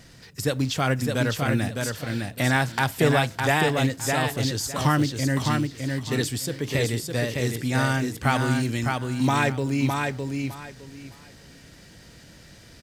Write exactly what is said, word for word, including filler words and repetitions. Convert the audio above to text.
is that we try to do better for the next. Better for the next. And I, I feel and like I, that I feel like in itself is just karmic energy, karmic energy that is reciprocated, that is, reciprocated, that is beyond that is probably beyond, even probably my, even belief, my belief. My belief.